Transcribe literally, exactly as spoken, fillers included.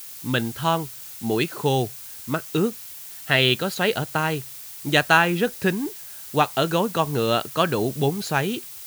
mình thon, mũi khô, mắt ướt, hay có xoáy ở tai, và tai rất thính, hoặc ở gối con ngựa có đủ bốn xoáy,